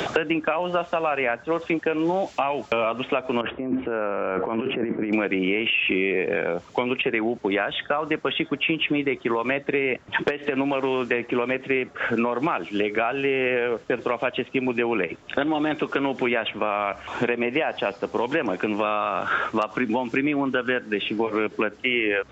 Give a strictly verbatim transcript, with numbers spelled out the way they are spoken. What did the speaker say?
stă din cauza salariaților, fiindcă nu au adus la cunoștință conducerii primăriei și conducerii U P U Iași că au depășit cu cinci mii de kilometri peste numărul de kilometri normal, legale, pentru a face schimbul de ulei. În momentul când U P U Iași va remedia această problemă, când va, va, vom primi undă verde și vor plăti